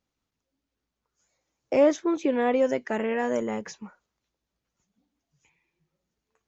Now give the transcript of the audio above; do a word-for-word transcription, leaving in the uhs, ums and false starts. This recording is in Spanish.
Es funcionario de carrera de la Excma.